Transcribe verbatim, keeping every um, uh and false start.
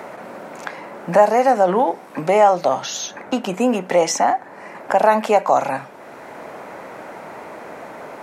Darrere de l'u ve el dos, i qui tingui pressa, que arranqui a córrer.